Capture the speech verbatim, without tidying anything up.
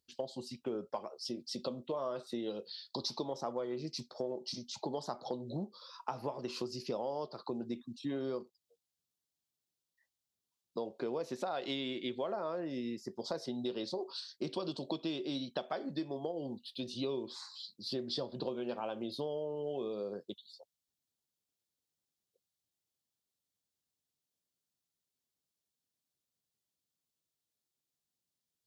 je pense aussi que par, c'est, c'est comme toi, hein, c'est euh, quand tu commences à voyager, tu prends, tu, tu commences à prendre goût, à voir des choses différentes, à connaître des cultures. Donc euh, ouais, c'est ça. Et, et voilà, hein, et c'est pour ça, c'est une des raisons. Et toi, de ton côté, et t'as pas eu des moments où tu te dis, oh, j'ai, j'ai envie de revenir à la maison euh, et tout ça.